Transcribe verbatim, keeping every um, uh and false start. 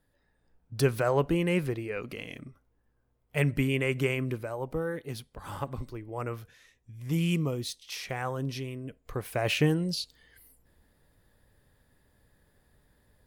developing a video game and being a game developer is probably one of the most challenging professions.